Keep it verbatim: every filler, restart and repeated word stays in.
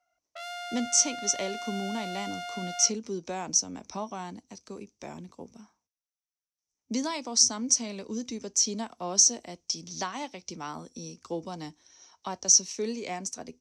Men tænk, hvis alle kommuner i landet kunne tilbyde børn, som er pårørende, at gå i børnegrupper. Videre i vores samtale uddyber Tina også, at de leger rigtig meget i grupperne, og at der selvfølgelig er en strategi